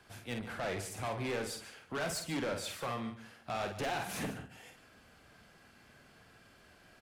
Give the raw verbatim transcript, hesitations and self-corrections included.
in Christ, how he has rescued us from uh, death